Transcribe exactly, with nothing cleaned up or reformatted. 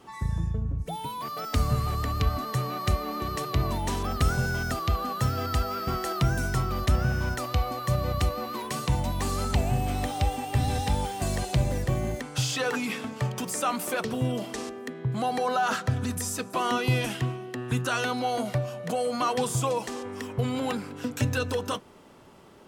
Chérie, tout ça me fait pour maman là, li dit c'est pas rien. Li ta remon, bon ma osso, au monde qui t'est autant.